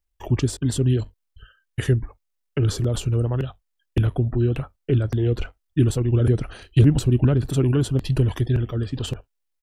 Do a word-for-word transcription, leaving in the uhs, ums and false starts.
escuches el sonido. Ejemplo, el celular suena de una manera, en la compu de otra, en la tele de otra, y en los auriculares de otra. Y los mismos auriculares, estos auriculares son distintos a los que tienen el cablecito solo.